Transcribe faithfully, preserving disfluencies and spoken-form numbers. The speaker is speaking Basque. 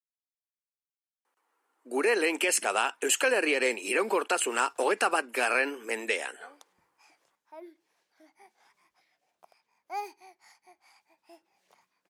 Gure lehen kezka da Euskal Herriaren iraunkortasuna hogeita bat garren mendean.